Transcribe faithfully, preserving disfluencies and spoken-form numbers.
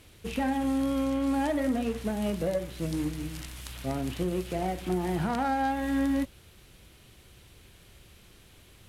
Mother, make my bird sing, from sick at my heart.